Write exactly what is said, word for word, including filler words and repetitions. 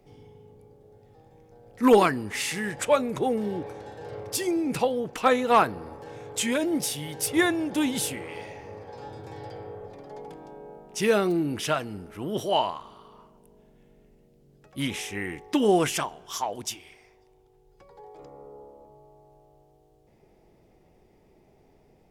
乱石穿空，惊涛拍岸，卷起千堆雪。江山如画，一时多少豪杰。